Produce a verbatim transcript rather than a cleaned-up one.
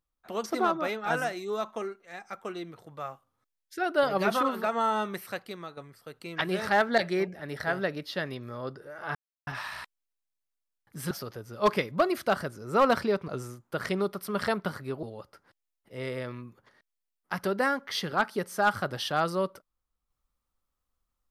הפרויקטים הבאים הלאה יהיו הכל יהיה מחובר. בסדר, אבל שוב... גם המשחקים, גם המשחקים... אני חייב להגיד, אני חייב להגיד שאני מאוד... זה לעשות את זה. אוקיי, בוא נפתח את זה. זה הולך להיות... אז תכינו את עצמכם, תחגרו רות. אתה יודע, כשרק יצאה החדשה הזאת,